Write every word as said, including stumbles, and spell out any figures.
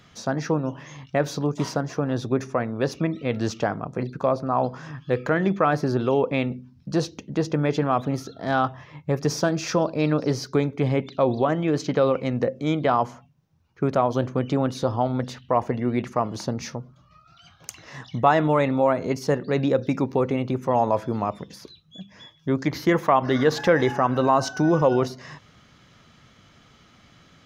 Sunshonu, absolutely Sunshonu is good for investment at this time, my friends, because now the currently price is low, and just just imagine, my friends, uh, if the Sunshonu is going to hit a one U S D dollar in the end of two thousand twenty-one, so how much profit you get from the Sunshonu? Buy more and more. It's a really a big opportunity for all of you, my friends. You could hear from the yesterday, from the last two hours,